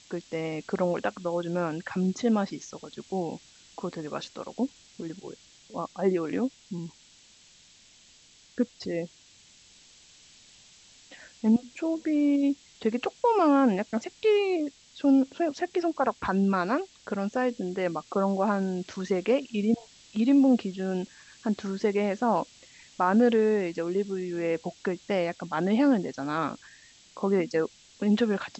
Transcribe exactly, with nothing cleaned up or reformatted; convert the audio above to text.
볶을 때 그런 걸 딱 넣어주면 감칠맛이 있어가지고 그거 되게 맛있더라고. 올리브 오일. 와, 알리올리오? 음. 그치. 엔초비 되게 조그만 약간 새끼 손, 손- 새끼손가락 반만한 그런 사이즈인데 막 그런 거 한 두세 개? 일 인, 일 인분 기준 한 두세 개 해서 마늘을 이제 올리브유에 볶을 때 약간 마늘 향을 내잖아. 거기에 이제 엔초비를 같이